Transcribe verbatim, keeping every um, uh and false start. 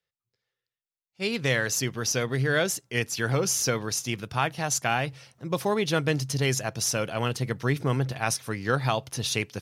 Hey there, Super Sober Heroes. It's your host, Sober Steve, the podcast guy. And before we jump into today's episode, I want to take a brief moment to ask for your help to shape the